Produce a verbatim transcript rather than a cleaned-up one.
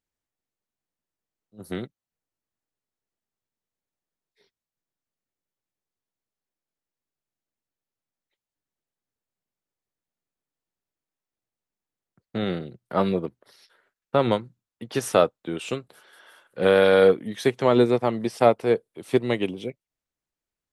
Hı hı. Hımm, anladım. Tamam, iki saat diyorsun. Eee, yüksek ihtimalle zaten bir saate firma gelecek.